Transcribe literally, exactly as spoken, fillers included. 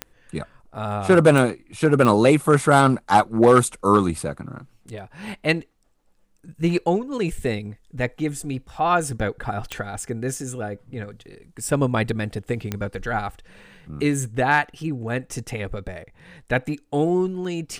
Yeah. Uh, should have been a should have been a late first round, at worst early second round. Yeah. And the only thing that gives me pause about Kyle Trask, and this is like, you know, some of my demented thinking about the draft, mm. is that he went to Tampa Bay. That the only